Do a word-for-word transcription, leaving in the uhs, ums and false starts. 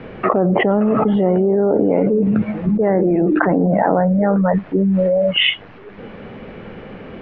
kwa John Jairo yari yarirukanye abanyamadini benshi